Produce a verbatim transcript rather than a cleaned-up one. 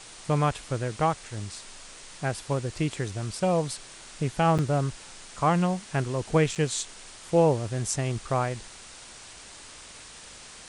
So much for their doctrines. As for the teachers themselves, he found them carnal and loquacious, full of insane pride.